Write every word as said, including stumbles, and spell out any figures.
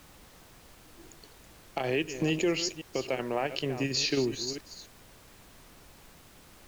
I hate sneakers, but I'm liking these shoes.